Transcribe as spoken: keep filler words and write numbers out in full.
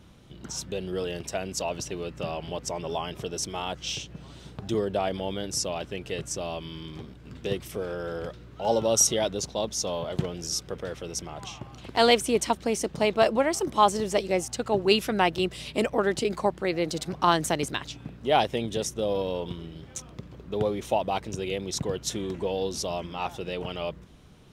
It's been really intense, obviously, with um, what's on the line for this match, do or die moments. So I think it's um, big for all of us here at this club, so everyone's prepared for this match. L A F C, a tough place to play, but what are some positives that you guys took away from that game in order to incorporate it into on Sunday's match? Yeah, I think just the um, the way we fought back into the game. We scored two goals um, after they went up